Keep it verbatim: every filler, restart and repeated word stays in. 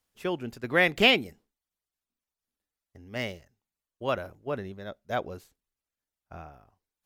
children to the Grand Canyon. And man, what a what an event that was. Uh,